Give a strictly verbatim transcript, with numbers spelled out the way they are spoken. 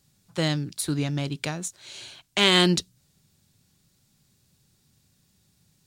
them to the Americas. And